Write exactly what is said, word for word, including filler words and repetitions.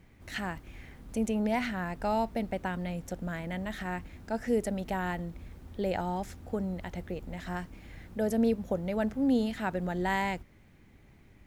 ค่ะจริงๆเนื้อหาก็เป็นไปตามในจดหมายนั้นนะคะก็คือจะมีการ lay off คุณอัฐกฤษนะคะโดยจะมีผลในวันพรุ่งนี้ค่ะเป็นวันแรก